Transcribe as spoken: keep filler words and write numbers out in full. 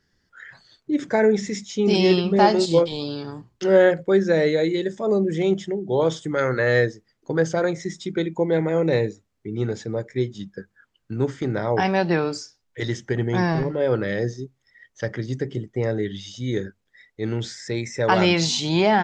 E ficaram insistindo, e ele, Sim, meu, não gosto. tadinho. É, pois é, e aí ele falando, gente, não gosto de maionese. Começaram a insistir pra ele comer a maionese. Menina, você não acredita. No Ai, final, meu Deus. ele experimentou a Ah, maionese. Você acredita que ele tem alergia? Eu não sei se é o ar. alergia?